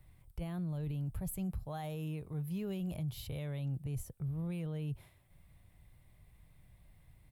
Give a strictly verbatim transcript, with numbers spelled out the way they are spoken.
downloading, pressing play, reviewing and sharing this really